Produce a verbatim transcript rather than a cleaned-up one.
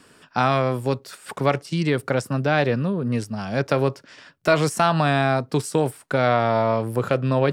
А вот в квартире в Краснодаре, ну, не знаю, это вот та же самая тусовка выходного